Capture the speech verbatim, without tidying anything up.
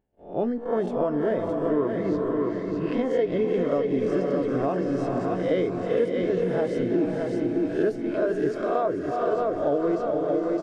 Only points one way for a reason. You can't say anything about the existence or non-existence of A just because you have some B. Just because it's cloudy. It's cloudy. Always, always.